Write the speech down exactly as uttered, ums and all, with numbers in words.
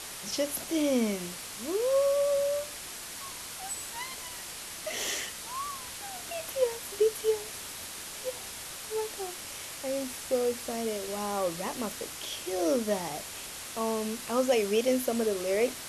Justin. Woo. B T S, B T S, B T S. Oh my god. I am so excited. Wow, Rap Master killed that. Um, I was like reading some of the lyrics